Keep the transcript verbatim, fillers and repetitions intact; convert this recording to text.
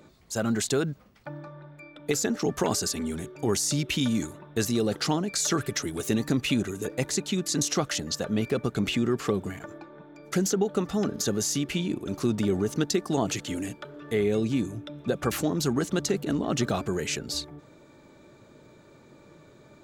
Is that understood? A central processing unit, or C P U, is the electronic circuitry within a computer that executes instructions that make up a computer program. Principal components of a C P U include the arithmetic logic unit, A L U, that performs arithmetic and logic operations,